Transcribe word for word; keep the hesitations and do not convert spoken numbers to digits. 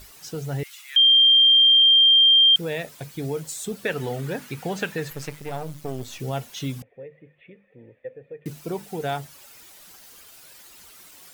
na região. Isso é a keyword super longa. E com certeza, se você criar um post, um artigo com esse título, se a pessoa que procurar